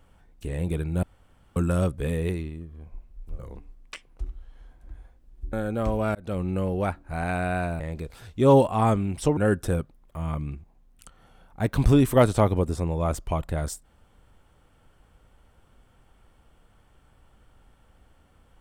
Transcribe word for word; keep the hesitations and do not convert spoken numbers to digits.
Can't get enough love, babe. No. Uh, no, I don't know why. I can't get. Yo, um, so nerd tip. Um, I completely forgot to talk about this on the last podcast.